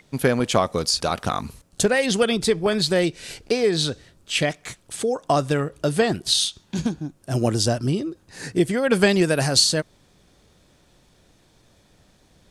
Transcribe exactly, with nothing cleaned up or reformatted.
family chocolates dot com. Today's Winning Tip Wednesday is check for other events. And what does that mean? If you're at a venue that has several